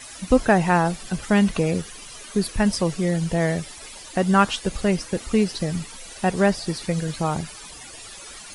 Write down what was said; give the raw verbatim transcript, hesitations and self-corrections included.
A book I have, a friend gave, whose pencil here and there had notched the place that pleased him, at rest his fingers are.